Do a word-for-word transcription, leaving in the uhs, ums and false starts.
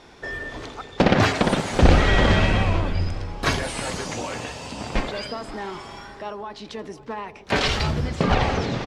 Just us now. Gotta watch each other's back.